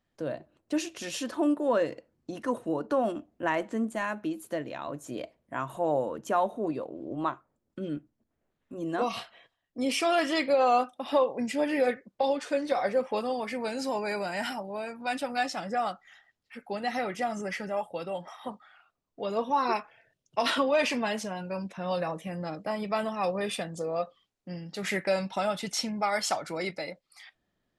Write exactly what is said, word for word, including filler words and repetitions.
对，就是只是通过一个活动来增加彼此的了解，然后交互有无嘛。嗯，你哇，呢？你说的这个，哦，你说这个包春卷儿这活动，我是闻所未闻呀，我完全不敢想象，就是国内还有这样子的社交活动。我的话，哦，我也是蛮喜欢跟朋友聊天的，但一般的话，我会选择，嗯，就是跟朋友去清吧儿小酌一杯。